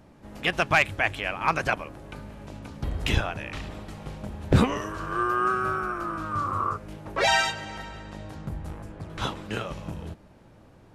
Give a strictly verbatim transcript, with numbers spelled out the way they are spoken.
Get the bike back here on the double. Got it. Oh no.